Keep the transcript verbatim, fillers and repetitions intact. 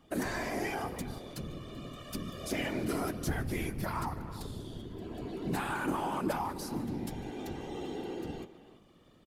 Ten good turkey cocks, nine horn dogs.